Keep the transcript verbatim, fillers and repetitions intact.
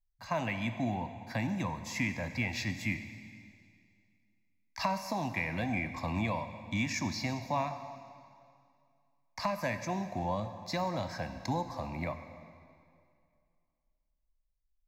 看了一部很有趣的电视剧。他送给了女朋友一束鲜花。他在中国交了很多朋友。